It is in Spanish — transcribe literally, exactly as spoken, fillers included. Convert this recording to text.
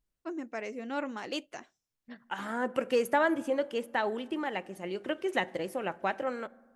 Pues me pareció normalita. Ah, porque estaban diciendo que esta última, la que salió, creo que es la tres o la cuatro, ¿no?